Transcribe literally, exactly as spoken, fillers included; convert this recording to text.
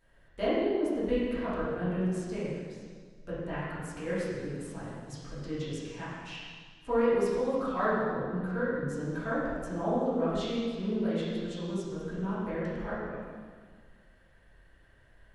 Then there was the big cupboard under the stairs, but that could scarcely be the site of this prodigious couch, for it was full of cardboard and curtains and carpets and all the rubbishy accumulations which Elizabeth could not bear to part with.